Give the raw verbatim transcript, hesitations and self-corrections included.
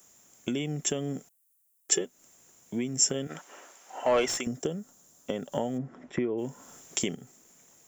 Lim Cherng Yih, Vincent Hoisington and Ong Tjoe Kim.